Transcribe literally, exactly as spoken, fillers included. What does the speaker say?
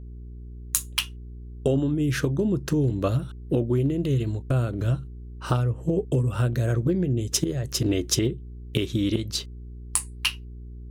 Omu maisho g'omutumba ogwine endeere mukaaga hariho oruhagara rw'eminekye ya kinekye ehiire gye.